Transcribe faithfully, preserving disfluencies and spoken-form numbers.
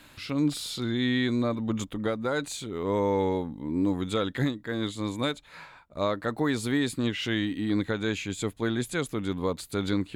И надо будет угадать, ну, в идеале, конечно, знать, какой известнейший и находящийся в плейлисте студии двадцать один